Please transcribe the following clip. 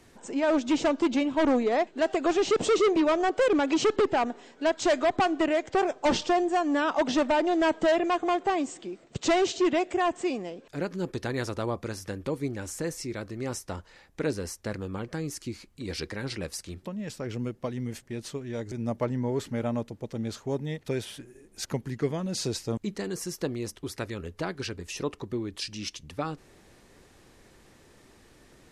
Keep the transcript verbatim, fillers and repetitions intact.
Ja już dziesiąty dzień choruję, dlatego że się przeziębiłam na termach i się pytam, dlaczego pan dyrektor oszczędza na ogrzewaniu na termach maltańskich, w części rekreacyjnej. Radna pytania zadała prezydentowi na sesji Rady Miasta. Prezes Term Maltańskich Jerzy Krężlewski. To nie jest tak, że my palimy w piecu i jak napalimy o ósmej rano, to potem jest chłodniej. To jest skomplikowany system. I ten system jest ustawiony tak, żeby w środku były trzydzieści dwa